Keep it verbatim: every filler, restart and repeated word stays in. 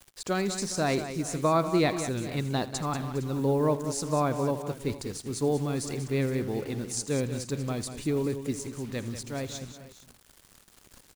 Strange to say, he survived the accident in that time when the law of the survival of the fittest was almost invariable in its sternest and most purely physical demonstration.